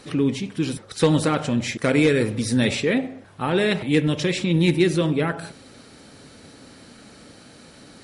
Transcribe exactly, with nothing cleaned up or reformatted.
ludzi, którzy chcą zacząć karierę w biznesie, ale jednocześnie nie wiedzą, jak